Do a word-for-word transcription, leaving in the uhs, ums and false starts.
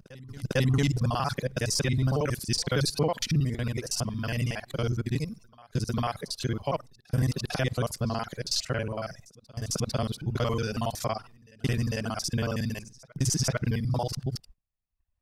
the market is getting more. If this goes to auction, you're going to get some maniac overbidding because the market's too hot. And need to take it off the market straight away. And sometimes we'll go with an offer, get in there nice and early, and then this has happened in multiple